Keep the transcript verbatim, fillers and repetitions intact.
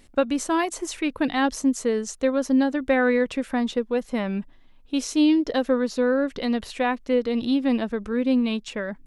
But besides his frequent absences, there was another barrier to friendship with him. He seemed of a reserved and abstracted and even of a brooding nature.